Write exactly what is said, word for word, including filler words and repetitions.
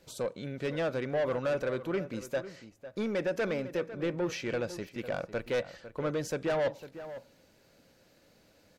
impegnato a rimuovere un'altra vettura in pista, immediatamente debba uscire la safety car, perché come ben sappiamo